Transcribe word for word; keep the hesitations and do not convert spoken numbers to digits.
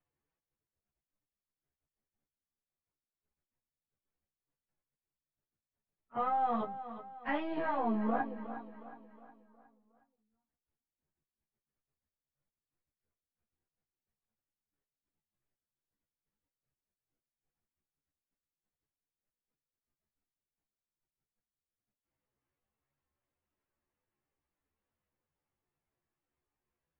اه، ايوه والله.